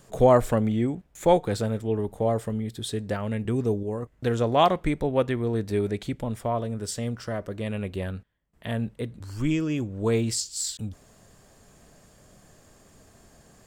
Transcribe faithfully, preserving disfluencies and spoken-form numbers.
require from you focus, and it will require from you to sit down and do the work. There's a lot of people, what they really do, they keep on falling in the same trap again and again, and it really wastes